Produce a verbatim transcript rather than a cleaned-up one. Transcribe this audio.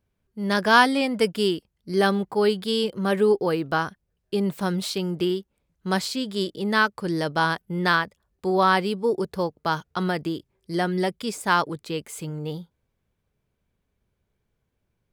ꯅꯥꯒꯥꯂꯦꯟꯗꯒꯤ ꯂꯝꯀꯣꯏꯒꯤ ꯃꯔꯨꯑꯣꯏꯕ ꯏꯟꯐꯝꯁꯤꯡꯗꯤ ꯃꯁꯤꯒꯤ ꯏꯅꯥꯛ ꯈꯨꯜꯂꯕ ꯅꯥꯠ ꯄꯨꯋꯥꯔꯤꯕꯨ ꯎꯠꯊꯣꯛꯄ ꯑꯃꯗꯤ ꯂꯝꯂꯛꯀꯤ ꯁꯥ ꯎꯆꯦꯛꯁꯤꯡꯅꯤ꯫